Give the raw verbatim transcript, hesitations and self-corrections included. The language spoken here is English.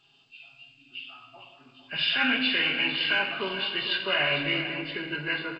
A cemetery encircles the square leading to the River